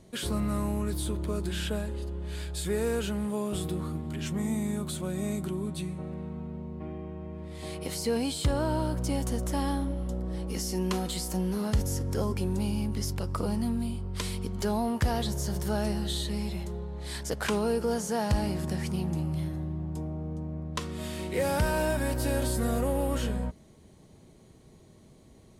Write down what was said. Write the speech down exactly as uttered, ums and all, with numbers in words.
Вышла на улицу подышать свежим воздухом, прижми ее к своей груди. Я все еще где-то там, если ночи становятся долгими, беспокойными, и дом кажется вдвое шире. Закрой глаза и вдохни меня. Я ветер снаружи,